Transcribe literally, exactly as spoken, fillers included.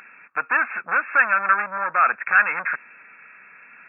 But this this thing, I'm going to read more about. It's kind of interesting.